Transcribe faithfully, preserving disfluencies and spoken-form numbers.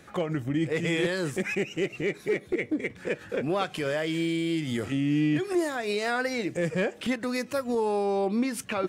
conflict yes mwakio ya irio imya yari kindu gitagwo miscal